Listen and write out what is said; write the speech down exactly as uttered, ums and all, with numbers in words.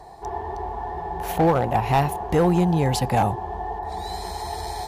Four and a half billion years ago.